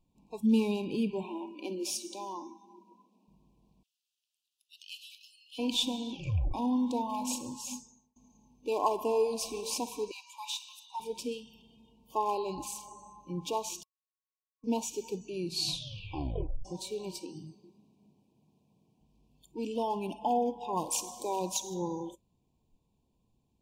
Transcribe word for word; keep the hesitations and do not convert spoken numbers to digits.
of Miriam Ibrahim in the Sudan. In your own diocese, there are those who suffer the oppression of poverty, violence, injustice, domestic abuse, and opportunity. We long in all parts of God's world